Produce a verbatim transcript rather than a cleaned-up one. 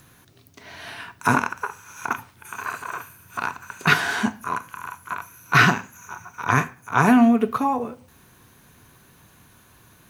I, I, I, I, I don't know what to call it.